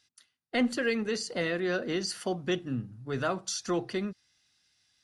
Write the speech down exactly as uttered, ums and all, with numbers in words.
Entering this area is forbidden without stroking